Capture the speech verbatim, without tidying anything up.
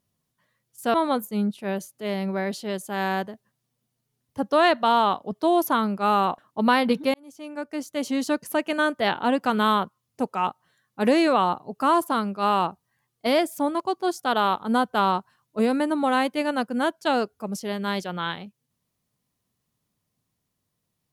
Someone was interesting where she said 例えば、お父さんが「お前理系に進学して就職先なんてあるかな」とか、あるいはお母さんが「え、そんなことしたらあなたお嫁のもらい手がなくなっちゃうかもしれないじゃない」